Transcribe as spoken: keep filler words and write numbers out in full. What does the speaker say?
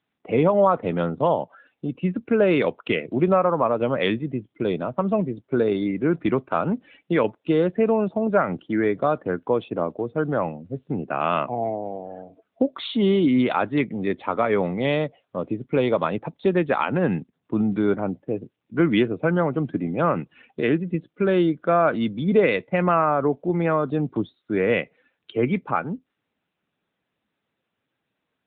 대형화되면서 이 디스플레이 업계, 우리나라로 말하자면 엘지 디스플레이나 삼성 디스플레이를 비롯한 이 업계의 새로운 성장 기회가 될 것이라고 설명했습니다. 어... 혹시 이 아직 이제 자가용의 어, 디스플레이가 많이 탑재되지 않은 분들한테를 위해서 설명을 좀 드리면 엘지 디스플레이가 이 미래 테마로 꾸며진 부스에 계기판